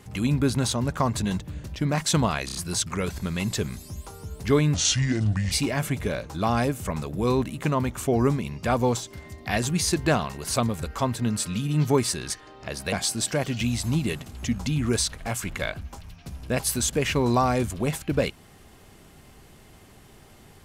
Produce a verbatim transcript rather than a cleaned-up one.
doing business on the continent to maximize this growth momentum. Join C N B C Africa live from the World Economic Forum in Davos as we sit down with some of the continent's leading voices as they discuss the strategies needed to de-risk Africa. That's the special live W E F debate.